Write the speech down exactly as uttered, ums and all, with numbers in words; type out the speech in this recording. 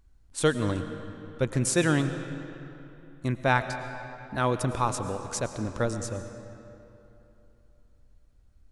Certainly, but considering, in fact, now it's impossible except in the presence of.